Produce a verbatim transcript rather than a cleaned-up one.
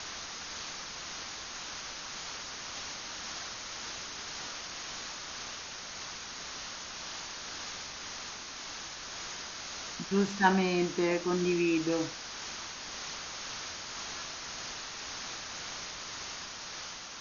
Giustamente, condivido.